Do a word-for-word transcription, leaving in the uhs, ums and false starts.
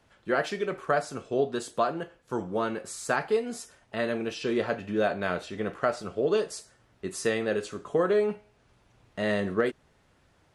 You're actually going to press and hold this button for one second, and I'm going to show you how to do that now. So you're going to press and hold it. It's saying that it's recording, and right